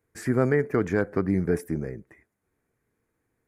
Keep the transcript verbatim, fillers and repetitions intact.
successivamente oggetto di investimenti.